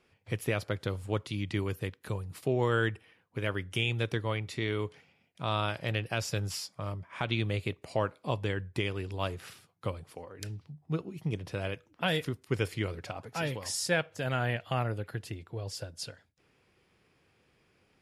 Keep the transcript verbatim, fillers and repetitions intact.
It's the aspect of what do you do with it going forward, with every game that they're going to, uh, and in essence, um, how do you make it part of their daily life going forward? And we, we can get into that at, I, with a few other topics I as well. I accept and I honor the critique. Well said, sir.